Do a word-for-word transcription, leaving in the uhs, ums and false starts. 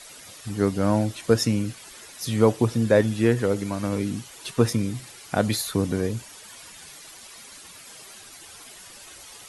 Jogão, tipo assim, se tiver oportunidade um dia, jogue, mano. E, tipo assim, absurdo, velho.